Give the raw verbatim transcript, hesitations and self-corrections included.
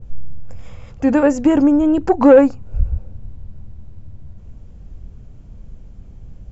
ты давай сбер меня не пугай